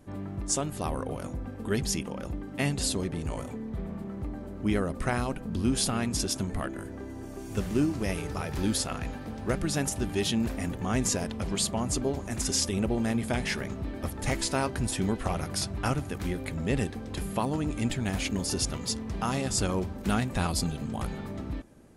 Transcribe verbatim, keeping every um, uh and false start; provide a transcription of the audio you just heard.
sunflower oil, grapeseed oil, and soybean oil. We are a proud Bluesign system partner. The Blue Way by Bluesign represents the vision and mindset of responsible and sustainable manufacturing of textile consumer products, out of that we are committed to following international systems I S O nine thousand one.